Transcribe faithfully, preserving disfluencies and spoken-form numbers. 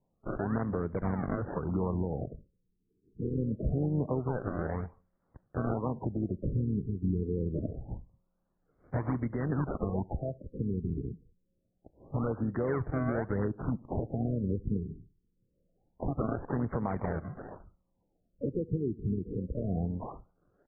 Remember that I am also your Lord. I am king over all, and I want to be the king of your life. As you begin each day, talk to me to you. And as you go through your day, keep checking in with me. Keep asking for my guidance. It's okay to make some plans,